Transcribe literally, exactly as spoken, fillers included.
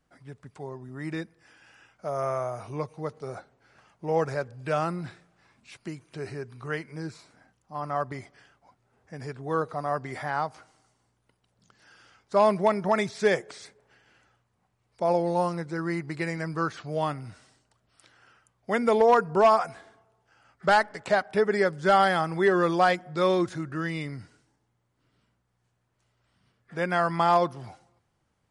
Just before we read it, uh, look what the Lord had done. Speak to His greatness on our be and His work on our behalf. Psalm one twenty-six. Follow along as I read, beginning in verse one. When the Lord brought back the captivity of Zion, we are like those who dream. Then our mouths